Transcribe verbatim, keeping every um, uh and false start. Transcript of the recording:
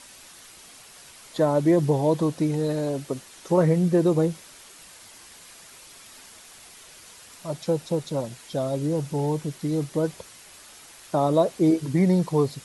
चाबियां बहुत होती है, पर थोड़ा हिंट दे दो भाई। अच्छा अच्छा अच्छा, चाबियां बहुत होती है बट ताला एक भी नहीं खोल सकते।